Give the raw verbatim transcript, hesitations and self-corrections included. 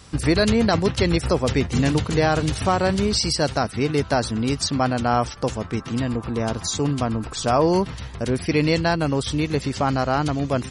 Mivelany namotika ny fitaovam-piadiana nokleary ny farany sy satavely Etazonia tsy manana fitaovam-piadiana nokleary tsony manomboka izao. Ireo firenena nanaosony ilay fifanarahana momba ny